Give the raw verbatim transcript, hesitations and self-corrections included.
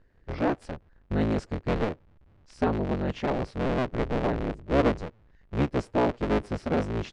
сжаться на несколько лет. С самого начала своего пребывания в городе Вита сталкивается с различными